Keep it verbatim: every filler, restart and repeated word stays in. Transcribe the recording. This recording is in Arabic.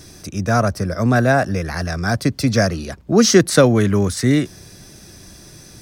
إدارة العملاء للعلامات التجارية. وش تسوي لوسي؟